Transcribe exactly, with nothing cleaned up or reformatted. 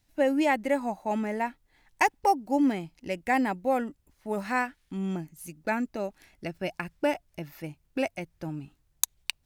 ƒe wuiadre xɔxɔme la, ekpɔ gome le Ghana bɔlƒoha me zi gbãtɔ le ƒe akpe eve kple etɔ̃ me.